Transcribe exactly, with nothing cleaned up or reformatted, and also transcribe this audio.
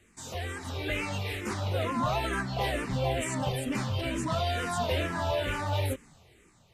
Let's make